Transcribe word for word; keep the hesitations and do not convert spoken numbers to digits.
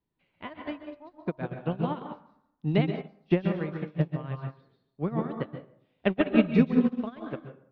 And they talk about it a lot. Next generation advisors, where are they? And what do you do when you find them?